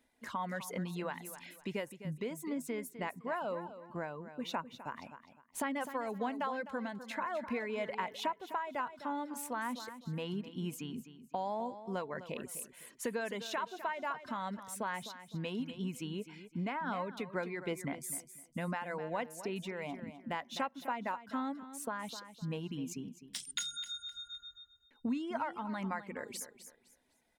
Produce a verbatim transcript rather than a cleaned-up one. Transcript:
commerce in the U S because businesses that grow, grow with Shopify. Sign up for a one dollar per month trial period at shopify.com slash made easy, all lowercase. So go to shopify.com slash made easy now to grow your business, no matter what stage you're in. That's shopify.com slash made easy. We are online marketers.